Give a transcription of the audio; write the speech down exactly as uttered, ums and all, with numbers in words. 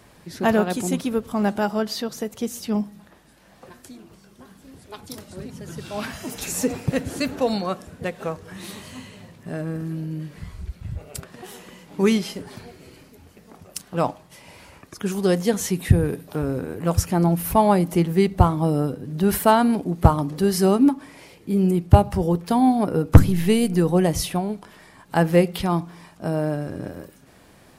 Alors, qui c'est qui veut prendre la parole sur cette question ? Martine. Martine. Martine. Oui, ça c'est pour, c'est, c'est pour moi. D'accord. Euh... Oui. Alors, ce que je voudrais dire, c'est que euh, lorsqu'un enfant est élevé par euh, deux femmes ou par deux hommes, il n'est pas pour autant euh, privé de relations avec un, euh,